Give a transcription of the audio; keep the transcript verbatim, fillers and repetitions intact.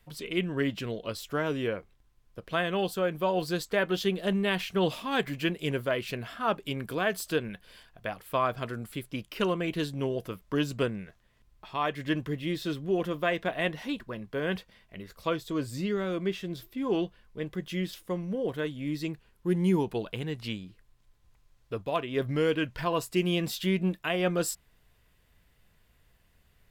in regional Australia. The plan also involves establishing a national hydrogen innovation hub in Gladstone, about five hundred fifty kilometres north of Brisbane. Hydrogen produces water vapour and heat when burnt, and is close to a zero-emissions fuel when produced from water using renewable energy. The body of murdered Palestinian student Aya